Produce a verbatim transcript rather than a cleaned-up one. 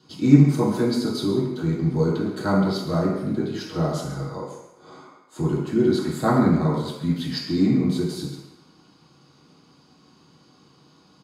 ich eben vom Fenster zurücktreten wollte, kam das Weib wieder die Straße herauf. Vor der Tür des Gefangenenhauses blieb sie stehen und setzte